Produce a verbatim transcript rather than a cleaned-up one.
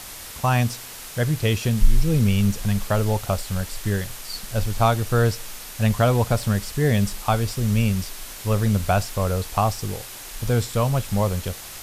Clients, reputation usually means an incredible customer experience. As photographers, an incredible customer experience obviously means delivering the best photos possible, but there's so much more than just